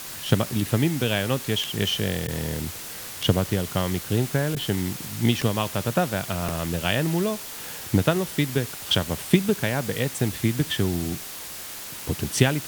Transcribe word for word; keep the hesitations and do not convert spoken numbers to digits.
לפעמים ברעיונות יש, יש, שמעתי על כמה מקרים כאלה, שמישהו אמר תתה, והמראיין מולו נתן לו פידבק. עכשיו, הפידבק היה בעצם פידבק שהוא פוטנציאלית